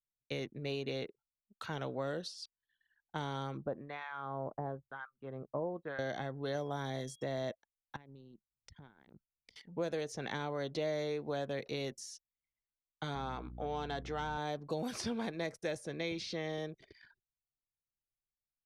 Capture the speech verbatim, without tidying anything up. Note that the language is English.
it made it kind of worse. Um, but now as I'm getting older, I realize that I need time, whether it's an hour a day, whether it's um, on a drive, going to my next destination.